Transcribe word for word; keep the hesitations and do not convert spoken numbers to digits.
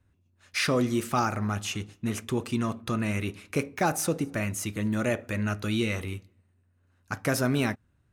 Sciogli i farmaci nel tuo chinotto neri. Che cazzo ti pensi che il mio rap è nato ieri? A casa mia